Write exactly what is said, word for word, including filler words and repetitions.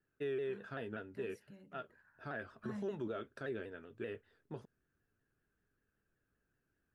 えーはい、なんで、ですけれど。あ、はい、あの、はい。本部が海外なので、まあ、